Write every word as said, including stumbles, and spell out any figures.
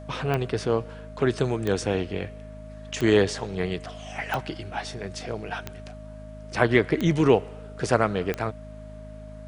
하나님께서 고리터 몸 여사에게 주의 성령이 놀랍게 임하시는 체험을 합니다. 자기가 그 입으로 그 사람에게 당